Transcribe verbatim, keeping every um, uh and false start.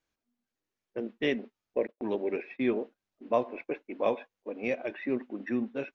S'entén per col·laboració amb altres festivals quan hi ha accions conjuntes